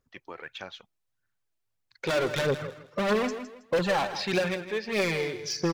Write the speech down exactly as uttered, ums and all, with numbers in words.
tipo de rechazo. Claro, claro. ¿Sabes? O sea, si la gente se, se